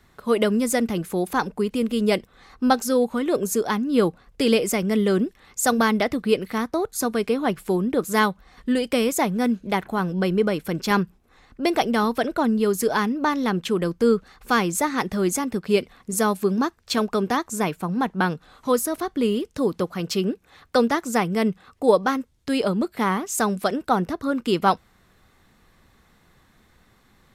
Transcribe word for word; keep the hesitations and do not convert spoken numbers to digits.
Hội đồng Nhân dân thành phố Phạm Quý Tiên ghi nhận, mặc dù khối lượng dự án nhiều, tỷ lệ giải ngân lớn, song ban đã thực hiện khá tốt so với kế hoạch vốn được giao, lũy kế giải ngân đạt khoảng bảy mươi bảy phần trăm. Bên cạnh đó vẫn còn nhiều dự án ban làm chủ đầu tư phải gia hạn thời gian thực hiện do vướng mắc trong công tác giải phóng mặt bằng, hồ sơ pháp lý, thủ tục hành chính. Công tác giải ngân của ban tuy ở mức khá song vẫn còn thấp hơn kỳ vọng.